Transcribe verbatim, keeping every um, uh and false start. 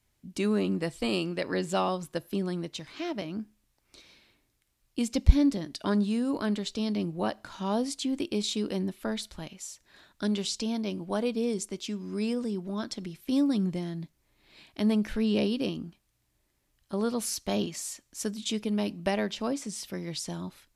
doing the thing that resolves the feeling that you're having is dependent on you understanding what caused you the issue in the first place, understanding what it is that you really want to be feeling then, and then creating a little space so that you can make better choices for yourself